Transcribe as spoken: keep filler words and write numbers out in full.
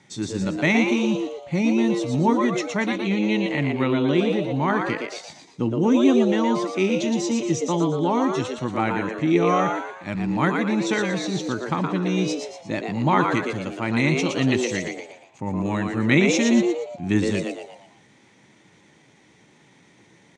This is in the banking, payments, mortgage, credit union, and related markets. The William Mills Agency is the largest provider of P R and marketing services for companies that market to the financial industry. For more information, visit